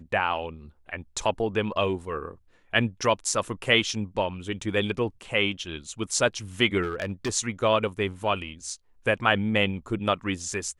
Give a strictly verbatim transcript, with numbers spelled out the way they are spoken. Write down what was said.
down and toppled them over, and dropped suffocation bombs into their little cages with such vigor and disregard of their volleys that my men could not resist